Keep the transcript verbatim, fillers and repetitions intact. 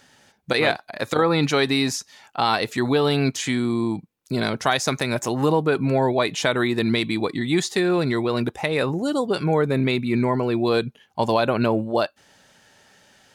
But yeah, right. I thoroughly enjoyed these. Uh, if you're willing to, you know, try something that's a little bit more white cheddar-y than maybe what you're used to, and you're willing to pay a little bit more than maybe you normally would, although I don't know what